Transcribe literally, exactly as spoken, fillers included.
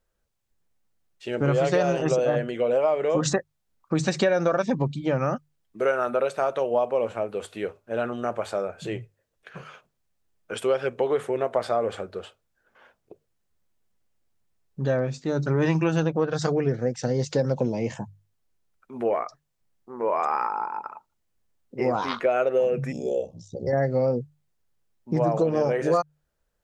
Si me Pero pudiera fuiste, quedar en, en lo es- de mi colega, bro. fuiste, fuiste a esquiar a Andorra hace poquillo, ¿no? Bro, en Andorra estaba todo guapo los saltos, tío. Eran una pasada, sí. Estuve hace poco y fue una pasada los saltos. Ya ves, tío, tal vez incluso te encuentras a Willy Rex ahí esquiando con la hija. Buah, buah. ¡Qué Guau. picardo, tío! Sería God. Y tú Buah, Willy como, Rex guau. es